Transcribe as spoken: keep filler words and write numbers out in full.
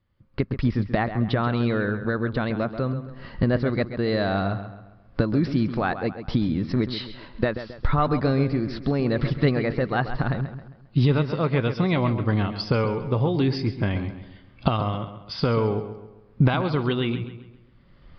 get the pieces back from Johnny or wherever Johnny left them, and that's where we got the uh, the Lucy flat like tease, which that's probably going to explain everything, like I said last time. Yeah, that's okay. That's something I wanted to bring up. So the whole Lucy thing. Uh, so that was a really